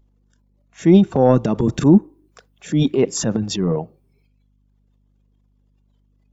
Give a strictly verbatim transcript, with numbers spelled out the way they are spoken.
three four two two, three eight seven zero.